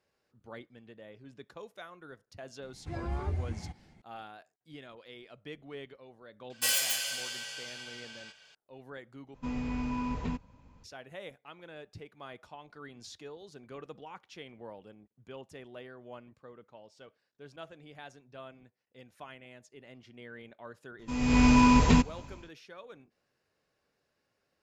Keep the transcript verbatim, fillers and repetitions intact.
Brightman today, who's the co-founder of Tezos, who was, uh, you know, a, a bigwig over at Goldman Sachs, Morgan Stanley, and then over at Google. Decided, hey, I'm going to take my conquering skills and go to the blockchain world, and built a layer one protocol. So there's nothing he hasn't done in finance, in engineering. Arthur is welcome to the show. And